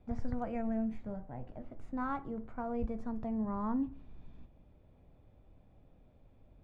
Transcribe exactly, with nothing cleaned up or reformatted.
this is what your loom should look like. If it's not, you probably did something wrong.